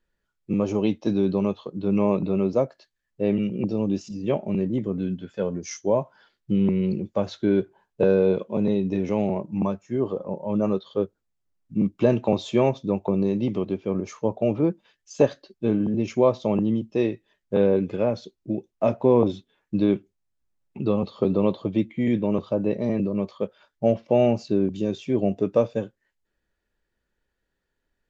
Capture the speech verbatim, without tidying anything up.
majorité de, dans notre, de, nos, de nos actes et hum, de nos décisions, on est libre de, de faire le choix hum, parce que euh, on est des gens matures, on on a notre pleine conscience, donc on est libre de faire le choix qu'on veut. Certes, euh, les choix sont limités euh, grâce ou à cause de dans notre, dans notre vécu, dans notre A D N, dans notre enfance. Euh, bien sûr, on ne peut pas faire